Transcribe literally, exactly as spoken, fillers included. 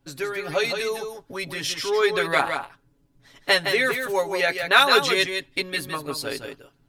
During Haidu, we destroy the Ra, and therefore we acknowledge it in Mizmor L'Seidah.